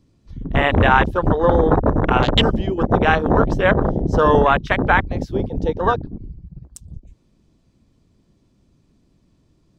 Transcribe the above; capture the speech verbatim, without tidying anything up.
And uh, I filmed a little uh, interview with the guy who works there. So uh, check back next week and take a look.